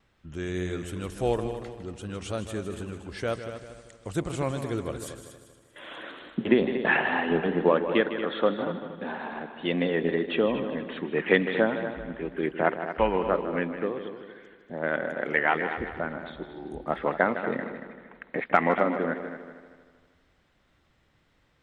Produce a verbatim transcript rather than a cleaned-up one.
del señor Forn, del señor Sánchez, del señor Cuixart. ¿A usted personalmente qué le parece? Mire, yo creo que cualquier persona tiene derecho en su defensa de utilizar todos los argumentos eh, legales que están a su, a su alcance. Estamos ante una